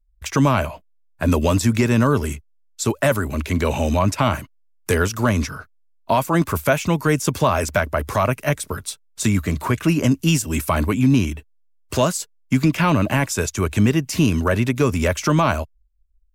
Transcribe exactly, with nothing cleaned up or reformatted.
extra mile, and the ones who get in early so everyone can go home on time. There's Grainger, offering professional-grade supplies backed by product experts so you can quickly and easily find what you need. Plus, you can count on access to a committed team ready to go the extra mile